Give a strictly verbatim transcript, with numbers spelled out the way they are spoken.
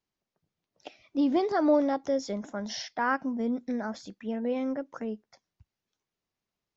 Die Wintermonate sind von starken Winden aus Sibirien geprägt.